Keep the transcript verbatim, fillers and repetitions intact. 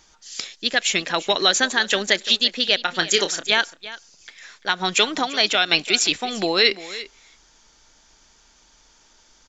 以及全球國內生產總值 G D P 嘅百分之六十一。南韓總統李在明主持峰會。